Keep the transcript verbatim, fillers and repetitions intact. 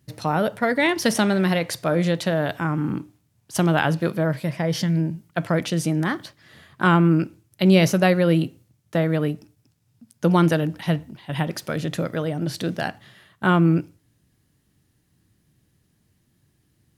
pilot program. So some of them had exposure to um, some of the as-built verification approaches in that. Um, and, yeah, so they really they really – the ones that had, had had had exposure to it really understood that. Um